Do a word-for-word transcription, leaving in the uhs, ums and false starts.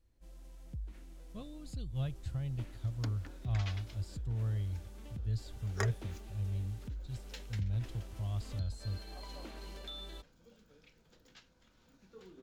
What was it like trying to cover uh, a story this horrific? I mean, just the mental process of